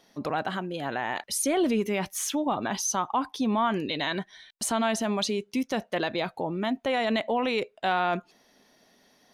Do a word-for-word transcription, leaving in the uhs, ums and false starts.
tulee tähän mieleen. Selviytyjät Suomessa, Aki Manninen sanoi semmoisia tytötteleviä kommentteja, ja ne oli... Äh,